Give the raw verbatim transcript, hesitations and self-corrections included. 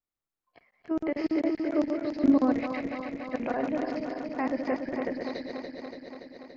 Two distinct groups emerged: the Loyalists and the Separatists.